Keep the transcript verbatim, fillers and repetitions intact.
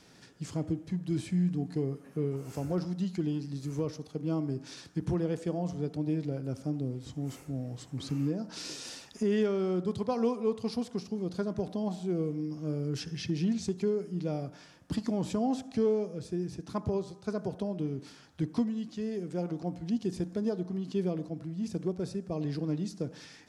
Il fera un peu de pub dessus. Donc, euh, euh, enfin, moi, je vous dis que les, les ouvrages sont très bien, mais, mais pour les références, vous attendez la, la fin de son, son, son séminaire. Et euh, d'autre part, l'autre chose que je trouve très importante euh, chez, chez Gilles, c'est qu'il a pris conscience que c'est très, très important de, de communiquer vers le grand public. Et cette manière de communiquer vers le grand public, ça doit passer par les journalistes.